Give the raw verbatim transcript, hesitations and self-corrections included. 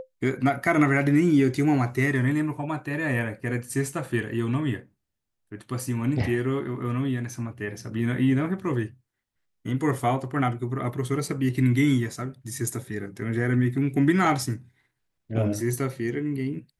Eu, na- cara, na verdade nem ia. Eu tinha uma matéria, eu nem lembro qual matéria era, que era de sexta-feira, e eu não ia. Eu, tipo assim, o ano inteiro eu, eu não ia nessa matéria, sabe? E não, e não reprovei. Nem por falta, por nada, porque a professora sabia que ninguém ia, sabe? De sexta-feira. Então já era meio que um combinado, assim. Bom, de Aham. sexta-feira ninguém.